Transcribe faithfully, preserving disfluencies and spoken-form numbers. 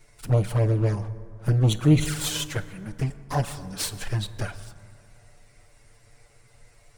My father well, and was grief-stricken at the awfulness of his death.